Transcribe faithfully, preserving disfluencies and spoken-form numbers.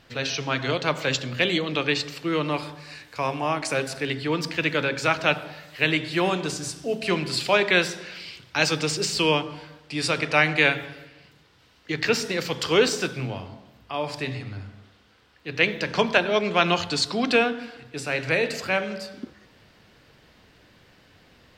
vielleicht schon mal gehört habt, vielleicht im Rallye-Unterricht früher noch Karl Marx als Religionskritiker, der gesagt hat, Religion, das ist Opium des Volkes. Also das ist so dieser Gedanke, ihr Christen, ihr vertröstet nur auf den Himmel. Ihr denkt, da kommt dann irgendwann noch das Gute, ihr seid weltfremd.